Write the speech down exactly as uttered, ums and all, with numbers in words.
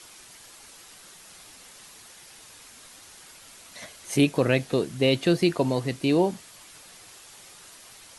Sí, correcto. De hecho, sí, como objetivo